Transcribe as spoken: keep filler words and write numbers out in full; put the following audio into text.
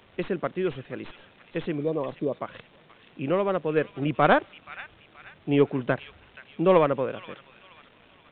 es el Partido Socialista, es Emiliano García Paje. Y no lo van a poder ni parar ni ocultar. No lo van a poder hacer.